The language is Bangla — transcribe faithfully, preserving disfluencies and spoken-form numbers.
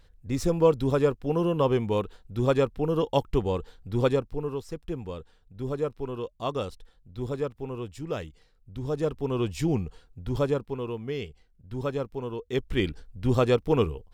ডিসেম্বর দুহাজার পনেরো নভেম্বর, দুহাজার পনেরো অক্টোবর, দুহাজার পনেরো সেপ্টেম্বর, দুহাজার পনেরো আগস্ট, দুহাজার পনেরো জুলাই, দুহাজার পনেরো জুন, দুহাজার পনেরো মে, দুহাজার পনেরো এপ্রিল, দুহাজার পনেরো